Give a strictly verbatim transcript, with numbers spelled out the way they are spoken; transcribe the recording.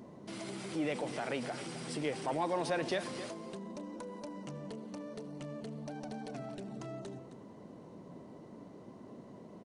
y de Costa Rica. Así que vamos a conocer al chef.